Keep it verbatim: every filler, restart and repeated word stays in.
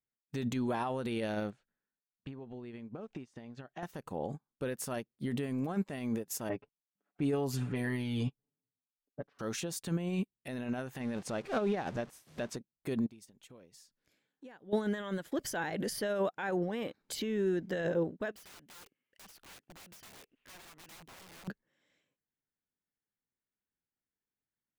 the duality of people believing both these things are ethical, but it's like you're doing one thing that's like feels very atrocious to me, and then another thing that it's like, oh yeah, that's that's a good and decent choice. Yeah, well, and then on the flip side, so I went to the website,